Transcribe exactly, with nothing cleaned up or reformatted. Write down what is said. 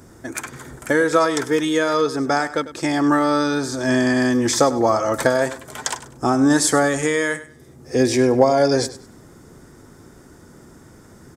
Here's all your videos and backup cameras and your subwatt, okay? On this right here is your wireless